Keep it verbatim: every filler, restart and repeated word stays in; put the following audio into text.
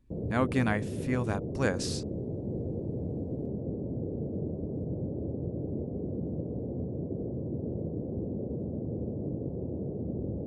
Now again I feel that bliss.